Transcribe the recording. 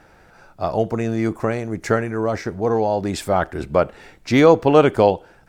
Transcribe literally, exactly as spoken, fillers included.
uh, opening the Ukraine, returning to Russia. What are all these factors? But geopolitical,